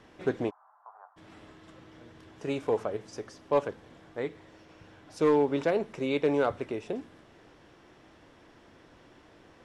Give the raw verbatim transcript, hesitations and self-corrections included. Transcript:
with me. three, four, five, six. Perfect, right? So we'll try and create a new application.